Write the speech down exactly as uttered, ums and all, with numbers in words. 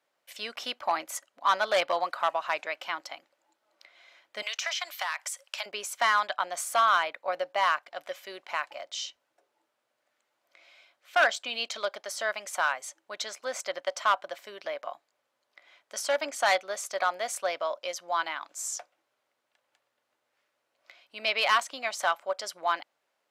Few key points on the label when carbohydrate counting. The nutrition facts can be found on the side or the back of the food package. First, you need to look at the serving size, which is listed at the top of the food label. The serving size listed on this label is one ounce. You may be asking yourself, what does one